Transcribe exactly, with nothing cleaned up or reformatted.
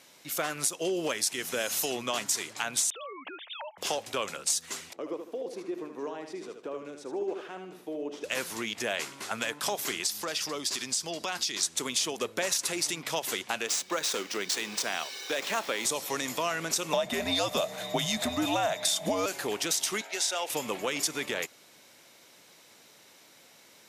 Fans always give their full ninety, and so Pop Donuts. Over forty different varieties of donuts are all hand-forged every day, and their coffee is fresh roasted in small batches to ensure the best tasting coffee and espresso drinks in town. Their cafes offer an environment unlike any other, where you can relax, work, or just treat yourself on the way to the game.